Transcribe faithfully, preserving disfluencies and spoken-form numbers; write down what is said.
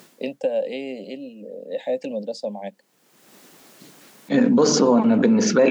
انت ايه ايه حياة المدرسة معاك؟ بص، هو انا بالنسبه